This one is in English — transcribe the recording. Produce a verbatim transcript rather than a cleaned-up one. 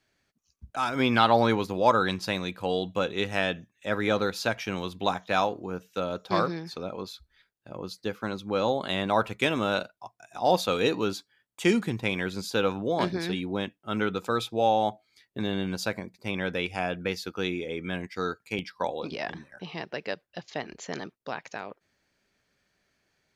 I mean, not only was the water insanely cold, but it had every other section was blacked out with uh, tarp. Mm-hmm. So that was that was different as well. And Arctic Enema also, it was two containers instead of one. Mm-hmm. So you went under the first wall, and then in the second container, they had basically a miniature cage crawl in, yeah, in there. They had like a, a fence and a blacked out.